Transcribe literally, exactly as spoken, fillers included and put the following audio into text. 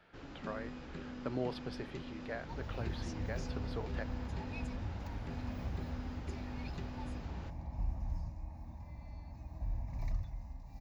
right? The more specific you get, the closer you get to the sort of tech.